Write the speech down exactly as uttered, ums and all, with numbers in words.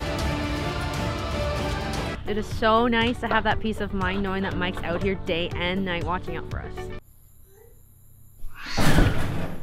It is so nice to have that peace of mind knowing that Mike's out here day and night watching out for us.